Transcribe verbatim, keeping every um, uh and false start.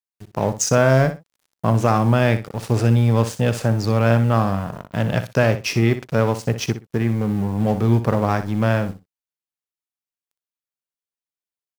palce. Mám zámek osazený vlastně senzorem na N F T čip, to je vlastně čip, který v mobilu provádíme